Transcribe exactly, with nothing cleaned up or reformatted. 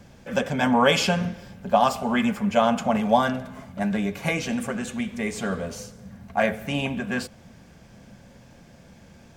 The commemoration, the gospel reading from John twenty-one, and the occasion for this weekday service. I have themed this